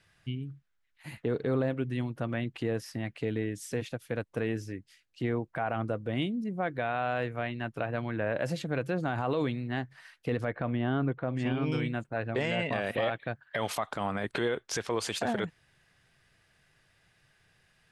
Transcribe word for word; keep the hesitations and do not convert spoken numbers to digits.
E eu, eu lembro de um também que é assim, aquele Sexta-feira treze que o cara anda bem devagar e vai indo atrás da mulher. É Sexta-feira treze não, é Halloween, né? Que ele vai caminhando, caminhando, Sim, indo atrás da mulher bem, com a é, é, faca. é um facão, né? Que eu- você falou sexta-feira. É,